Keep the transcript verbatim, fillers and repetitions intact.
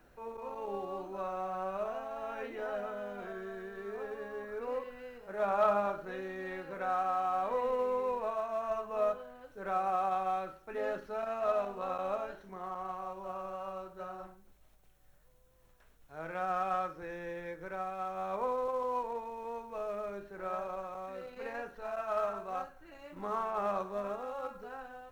Разыгралась, расплясалась молода. Разыгралась, расплясалась молода.